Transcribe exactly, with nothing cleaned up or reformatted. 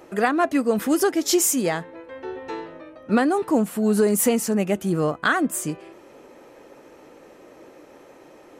Gramma più confuso che ci sia. Ma non confuso in senso negativo, anzi.